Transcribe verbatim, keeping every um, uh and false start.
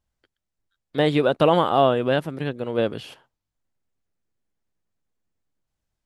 ماشي، يبقى طالما اه يبقى هي في امريكا الجنوبيه يا باشا.